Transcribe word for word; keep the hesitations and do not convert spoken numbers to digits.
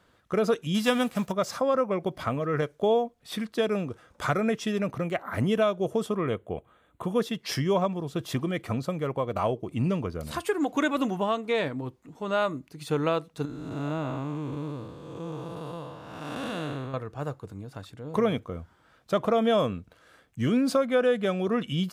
그래서 이재명 캠프가 사활을 걸고 방어를 했고 실제로는 발언의 취지는 그런 게 아니라고 호소를 했고 그것이 주요함으로써 지금의 경선 결과가 나오고 있는 거잖아요. 사실은 뭐 그래봐도 무방한 게 뭐 호남 특히 전라도를 받았거든요. 사실은. 그러니까요. 자 그러면 윤석열의 경우를 이